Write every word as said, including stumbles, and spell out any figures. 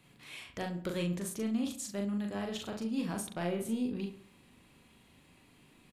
dann bringt es dir nichts, wenn du eine geile Strategie hast, weil sie, wie